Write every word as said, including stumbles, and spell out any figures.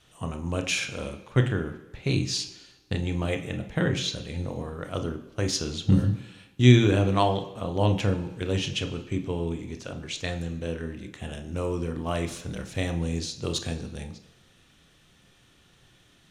on a much uh, quicker pace than you might in a parish setting or other places where mm-hmm. you have an all a long-term relationship with people. You get to understand them better. You kind of know their life and their families, those kinds of things.